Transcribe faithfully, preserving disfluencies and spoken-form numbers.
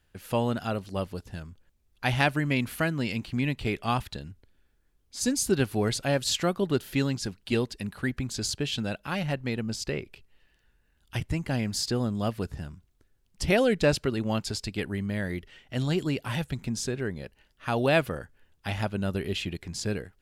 I've fallen out of love with him. I have remained friendly and communicate often. Since the divorce, I have struggled with feelings of guilt and creeping suspicion that I had made a mistake. I think I am still in love with him. Taylor desperately wants us to get remarried, and lately I have been considering it. However, I have another issue to consider.